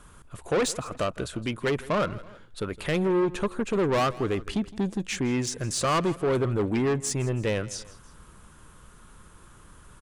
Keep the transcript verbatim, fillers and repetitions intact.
Of course Taka thought this would be great fun, so the kangaroo took her to the rock where they peeped through the trees and saw before them the weird scene and dance.